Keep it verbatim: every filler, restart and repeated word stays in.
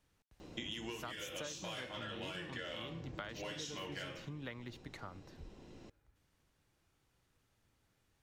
Satzzeichen werden in jedem und jedem, die Beispiele dafür sind hinlänglich bekannt.